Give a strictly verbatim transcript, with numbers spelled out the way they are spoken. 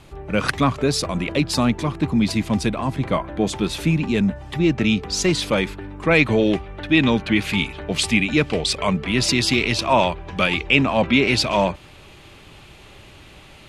Rig klagtes aan die Uitsaai Klagtekommissie van Suid-Afrika, posbus vier een twee drie ses vyf, Craig Hall twee nul twee vier, of stuur die e-pos aan b c c s a by n a b s a